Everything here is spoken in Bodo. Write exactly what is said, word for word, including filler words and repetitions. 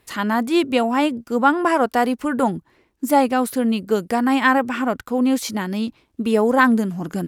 साना दि बेवहाय गोबां भारतारिफोर दं, जाय गावसोरनि गोग्गानाय आरो भारतखौ नेवसिनानै बेयाव रां दोनहरगोन।